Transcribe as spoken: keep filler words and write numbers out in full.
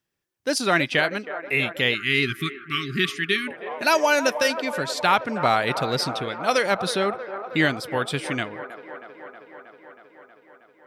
This is Arnie Chapman, a k a the Football History Dude, and I wanted to thank you for stopping by to listen to another episode here on the Sports History Network.